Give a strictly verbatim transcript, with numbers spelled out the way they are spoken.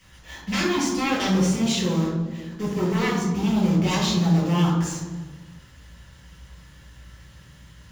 Then I stood on the seashore, with the waves beating and dashing on the rocks.